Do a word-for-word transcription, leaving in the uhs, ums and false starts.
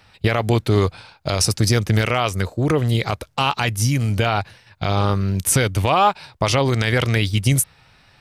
Я работаю со студентами разных уровней, от А один до С два. Пожалуй, наверное, единственное